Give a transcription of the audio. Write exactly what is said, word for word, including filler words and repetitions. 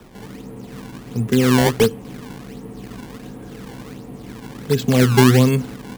and we'll make it. This might be one